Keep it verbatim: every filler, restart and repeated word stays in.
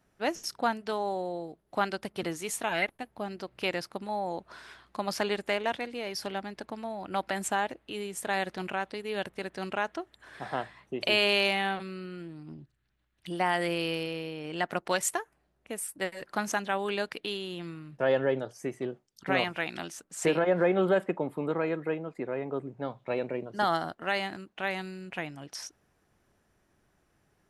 ¿Ves? Cuando, cuando te quieres distraerte, cuando quieres como, como salirte de la realidad y solamente como no pensar y distraerte un rato y divertirte un rato. Ajá, sí, sí. Em, la de La Propuesta, que es de- con Sandra Bullock y mm, Ryan Reynolds, sí, sí. Ryan No. Reynolds, Sí, sí. Ryan Reynolds, ¿ves que confundo Ryan Reynolds y Ryan Gosling? No, Ryan Reynolds, sí. No, Ryan, Ryan Reynolds.